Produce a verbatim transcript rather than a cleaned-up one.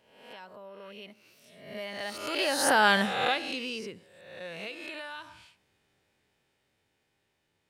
korkeakouluihin. Meidän täällä studiossa on kaikki viisi henkilöä.